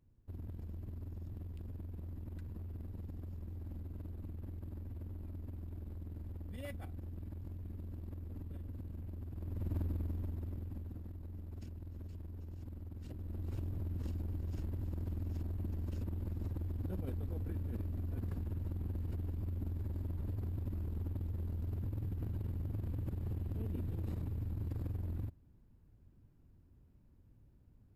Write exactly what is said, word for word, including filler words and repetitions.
Viva! Давай, только прицелись.